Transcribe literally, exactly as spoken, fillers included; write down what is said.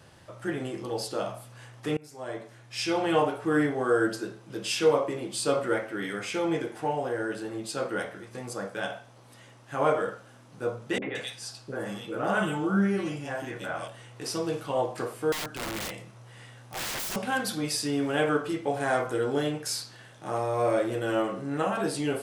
pretty neat little stuff. Things like, show me all the query words that, that show up in each subdirectory, or show me the crawl errors in each subdirectory, things like that. However, the biggest thing that I'm really happy about is something called preferred domain. Sometimes we see whenever people have their links, uh, you know, not as uniform